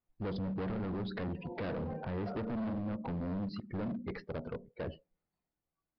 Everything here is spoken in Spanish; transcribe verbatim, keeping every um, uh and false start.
Los meteorólogos calificaron a este fenómeno como un ciclón extratropical.